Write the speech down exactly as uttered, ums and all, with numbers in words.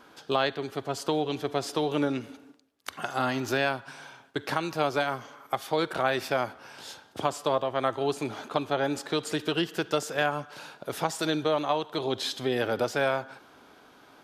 Leitung, für Pastoren, für Pastorinnen. Ein sehr bekannter, sehr erfolgreicher Pastor hat auf einer großen Konferenz kürzlich berichtet, dass er fast in den Burnout gerutscht wäre, dass er